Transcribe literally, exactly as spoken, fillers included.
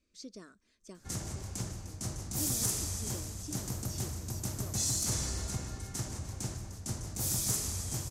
市长将和今年体系的建